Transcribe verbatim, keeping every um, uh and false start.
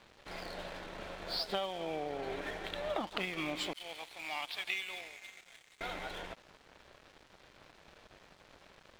استووا أقيموا صفوفكم واعتدلوا